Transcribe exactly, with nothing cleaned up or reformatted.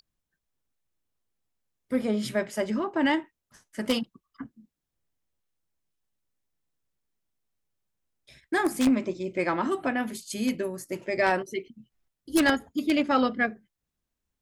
Porque a gente vai precisar de roupa, né? Você tem. Não, sim, vai ter que pegar uma roupa, né? Um vestido, você tem que pegar, não sei o que. E que, não- e que ele falou pra.